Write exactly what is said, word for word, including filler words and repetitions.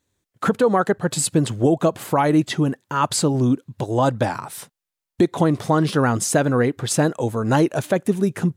Crypto market participants woke up Friday to an absolute bloodbath. Bitcoin plunged around seven or eight percent overnight, effectively completely